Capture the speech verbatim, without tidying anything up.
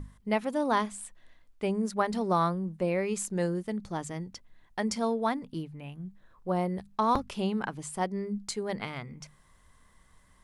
Nevertheless, things went along very smooth and pleasant until one evening when all came of a sudden to an end.